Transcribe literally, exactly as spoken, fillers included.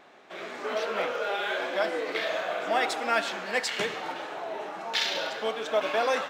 Okay. My explanation in the next bit. This book has got a belly.